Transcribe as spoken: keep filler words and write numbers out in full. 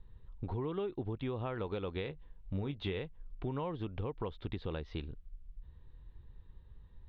ঘোৰলৈ উভতি অহাৰ লগে লগে মুইজ্জে পুনৰ যুদ্ধৰ প্ৰস্তুতি চলাইছিল।